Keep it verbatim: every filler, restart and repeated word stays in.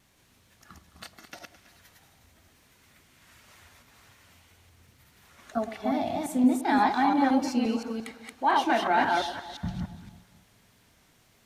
Okay, so now I'm going to wash my brush